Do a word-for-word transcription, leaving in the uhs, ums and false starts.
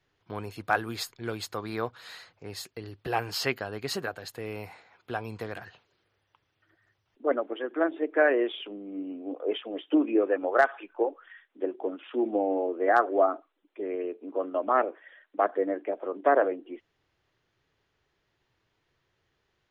Municipal Loistobío es el Plan SECA. ¿De qué se trata este plan integral? Bueno, pues el Plan SECA es un, es un estudio demográfico del consumo de agua que Gondomar va a tener que afrontar a veinticinco